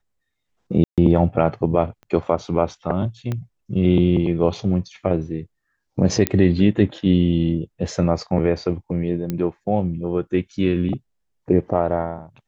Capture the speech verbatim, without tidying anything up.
E é um prato que eu, ba- que eu faço bastante e gosto muito de fazer. Mas você acredita que essa nossa conversa sobre comida me deu fome? Eu vou ter que ir ali preparar